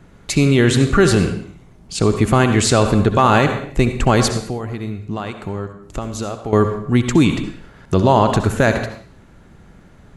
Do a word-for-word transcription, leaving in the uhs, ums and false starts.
ten years in prison. So if you find yourself in Dubai, think twice before hitting like or thumbs up or retweet. The law took effect